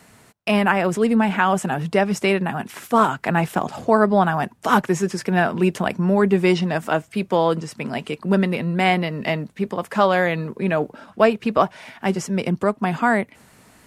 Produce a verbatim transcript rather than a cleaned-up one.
And I was leaving my house and I was devastated and I went, fuck. And I felt horrible. And I went, fuck, this is just going to lead to like more division of, of people and just being like, like women and men and, and people of color and, you know, white people. I just, it broke my heart.